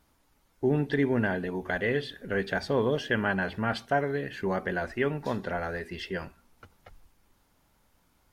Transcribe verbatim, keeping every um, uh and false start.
Un tribunal de Bucarest rechazó dos semanas más tarde su apelación contra la decisión.